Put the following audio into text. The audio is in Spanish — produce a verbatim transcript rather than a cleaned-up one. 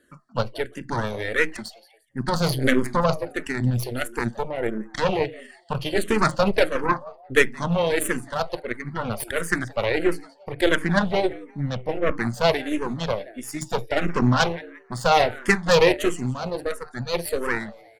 cualquier tipo de derechos. Entonces me gustó bastante que mencionaste el tema del cole, porque yo estoy bastante a favor de cómo es el trato, por ejemplo, en las cárceles para ellos, porque al final yo me pongo a pensar y digo, mira, hiciste tanto mal, o sea, ¿qué derechos humanos vas a tener sobre